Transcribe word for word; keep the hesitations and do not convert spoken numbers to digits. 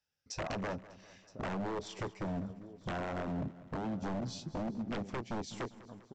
to other uh, war-stricken um, regions, and unfortunately strict